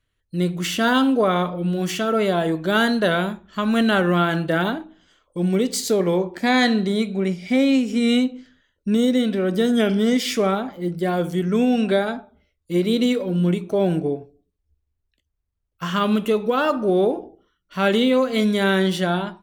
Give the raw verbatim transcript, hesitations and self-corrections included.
Nigushangwa omu sharo ya Uganda hamwe na Rwanda omuri Kisoro kandi guri haihi n'eirindiro ry'enyamaishwa erya Virunga eriri omuri Congo. Aha mutwe gwagwo hariyo enyanja